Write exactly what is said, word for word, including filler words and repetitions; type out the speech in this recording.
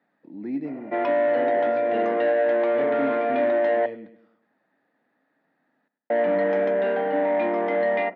leading